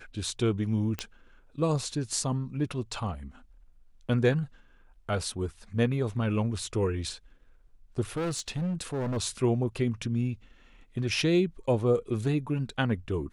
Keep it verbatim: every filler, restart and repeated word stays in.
disturbing mood lasted some little time, and then, as with many of my longer stories, the first hint for Nostromo came to me in the shape of a vagrant anecdote